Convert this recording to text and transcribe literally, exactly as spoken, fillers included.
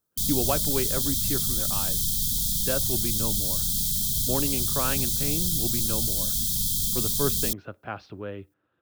He will wipe away every tear from their eyes. Death will be no more. Mourning and crying and pain will be no more, for the first things have passed away.